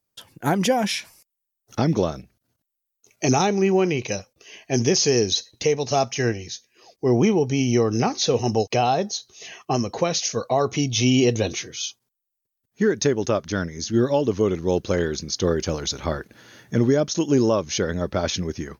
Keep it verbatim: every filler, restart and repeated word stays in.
I'm Josh. I'm Glenn. And I'm Lee Wanika. And this is Tabletop Journeys, where we will be your not-so-humble guides on the quest for R P G adventures. Here at Tabletop Journeys, we are all devoted role players and storytellers at heart, and we absolutely love sharing our passion with you.